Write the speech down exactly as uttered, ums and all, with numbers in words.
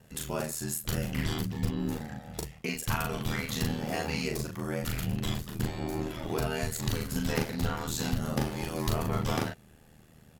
twice as thick. It's out of reach and heavy as a brick. Well, it's quick to take a notion of your rubber band.